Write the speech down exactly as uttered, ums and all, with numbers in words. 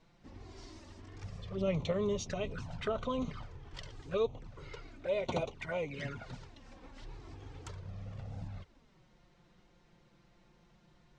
Suppose I can turn this tight with truckling? Nope. Back up, try again.